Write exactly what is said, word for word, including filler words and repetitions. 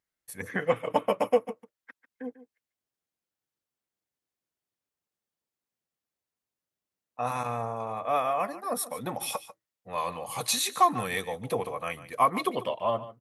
すね。ああ、ああれなんすか、でも、はあの、はちじかんの映画を見たことがないんで、あ、見たことあ